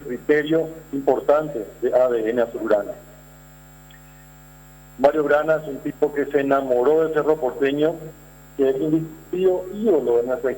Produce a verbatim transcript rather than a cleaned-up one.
criterio importante de A D N Azul Grana. Mario Grana es un tipo que se enamoró de Cerro Porteño, que es un tío ídolo de nuestra